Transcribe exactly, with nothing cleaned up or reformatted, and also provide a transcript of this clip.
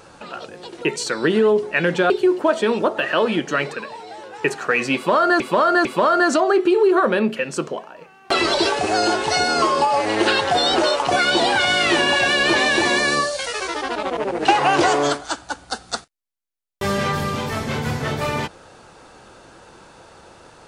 about it. It's surreal, energizing. Make you question what the hell you drank today. It's crazy fun as fun as fun as only Pee Wee Herman can supply.